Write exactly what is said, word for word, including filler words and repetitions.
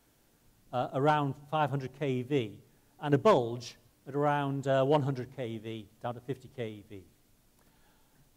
uh, around five hundred K E V and a bulge at around uh, one hundred K E V down to fifty K E V.